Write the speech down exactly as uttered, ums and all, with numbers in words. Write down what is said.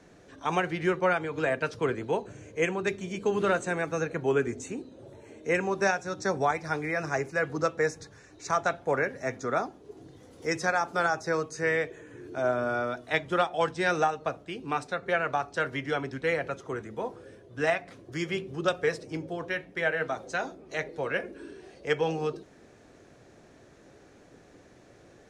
আমার ভিডিওর পরে আমি ওগুলো অ্যাটাচ করে দিব। এর মধ্যে কি কি কবুতর আছে আমি আপনাদেরকে বলে দিচ্ছি। এর মধ্যে আছে হচ্ছে white Hungarian high flyer Budapest সাত আট পরের এক জোড়া। এছাড়া আপনার আছে হচ্ছে এক জোড়া অরিজিনাল লাল পাত্তি মাস্টার পেয়ার আর বাচ্চার ভিডিও আমি দুটাই অ্যাটাচ করে দিব। ব্ল্যাক ভিভিক বুদাপেস্ট ইম্পোর্টেড পেয়ারের বাচ্চা এক পরের, এবং